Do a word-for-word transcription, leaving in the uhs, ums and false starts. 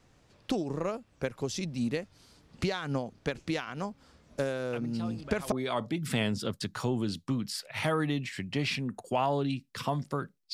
tour, per così dire, piano per piano. Um, per we are big fans of Tecovas boots, heritage, tradition, quality, comfort,